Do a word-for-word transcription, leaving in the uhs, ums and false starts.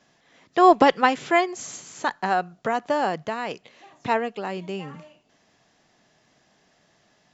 No, but my friend's son, uh, brother died paragliding.